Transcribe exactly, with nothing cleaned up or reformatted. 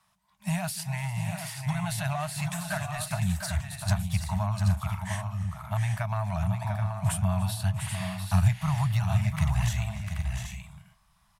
Jasný, budeme se hlásit v každé stanici. Zavtipkoval, zavtipkoval. Maminka mávla, maminka usmála se a vyprovodila je ke dveřím.